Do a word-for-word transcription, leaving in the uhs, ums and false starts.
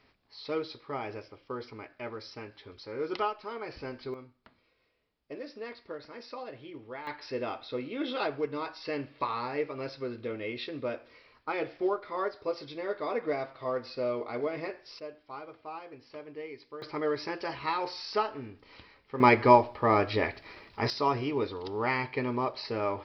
So surprised that's the first time I ever sent to him. So it was about time I sent to him. And this next person, I saw that he racks it up. So usually I would not send five unless it was a donation, but I had four cards plus a generic autograph card, so I went ahead and sent five of five in seven days. First time I ever sent to Hal Sutton for my golf project. I saw he was racking them up, so